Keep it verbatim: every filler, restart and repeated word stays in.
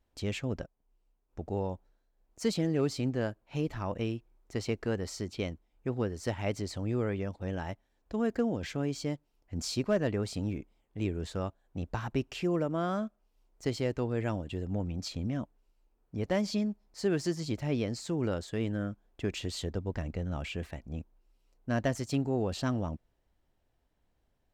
接受的。不过之前流行的黑桃 A 这些歌的事件，又或者是孩子从幼儿园回来都会跟我说一些很奇怪的流行语，例如说你 barbecue 了吗？这些都会让我觉得莫名其妙，也担心是不是自己太严肃了，所以呢就迟迟都不敢跟老师反映。那但是经过我上网